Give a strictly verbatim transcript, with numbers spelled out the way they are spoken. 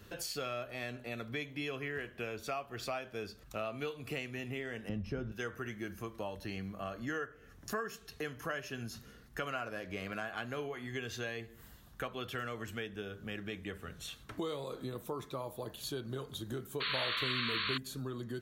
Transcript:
That's uh, and and a big deal here at uh, South Forsyth as uh, Milton came in here and, and showed that they're a pretty good football team. Uh, your first impressions coming out of that game, and I, I know what you're going to say. A couple of turnovers made the made a big difference. Well, you know, first off, like you said, Milton's a good football team. They beat some really good